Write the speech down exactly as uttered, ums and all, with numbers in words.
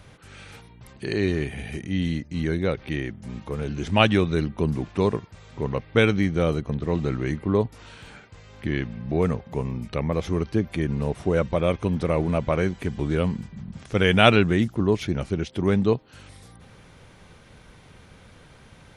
Eh, y, y oiga, que con el desmayo del conductor, con la pérdida de control del vehículo, que bueno, con tan mala suerte que no fue a parar contra una pared que pudieran frenar el vehículo sin hacer estruendo.